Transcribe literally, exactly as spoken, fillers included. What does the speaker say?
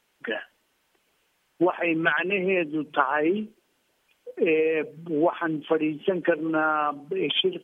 waxay macnaheedu tahay waxaan fadhiisan karnaa shir